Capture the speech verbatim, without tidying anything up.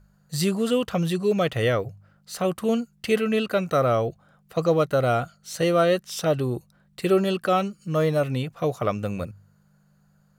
जिगुजौ थामजिगु मायथाइयाव सावथुन थिरुनीलकांतरआव भागवतरआ शैवाइत साधु थिरुनीलकांत नयनारनि फाव खालामदोंमोन।